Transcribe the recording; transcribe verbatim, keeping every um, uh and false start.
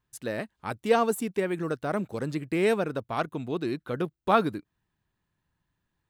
ல அத்தியாவசிய தேவைகளோட தரம் குறைஞ்சுகிட்டே வர்றத பார்க்கும்போது கடுப்பாகுது.